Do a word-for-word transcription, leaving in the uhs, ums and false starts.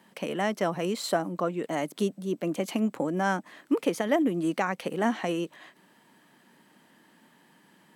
期咧就喺上個月誒結業並且清盤啦。咁其實咧聯誼假期咧係